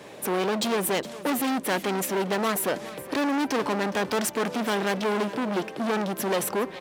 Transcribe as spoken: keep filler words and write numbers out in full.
Elogieze. Ozeița, tenisului de masă. Renumitul comentator sportiv al radioului public, Ion Ghițulescu,